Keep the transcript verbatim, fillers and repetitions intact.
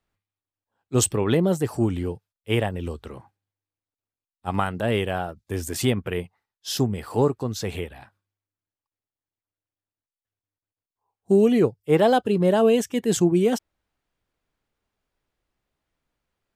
Los problemas de Julio eran el otro. Amanda era, desde siempre, su mejor consejera. Julio, ¿era la primera vez que te subías